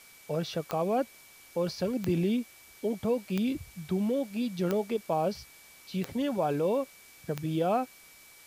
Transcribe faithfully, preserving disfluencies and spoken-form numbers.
और शकावत और संगदिली ऊँटों की दुमों की जड़ों के पास चीखने वालों, रबिया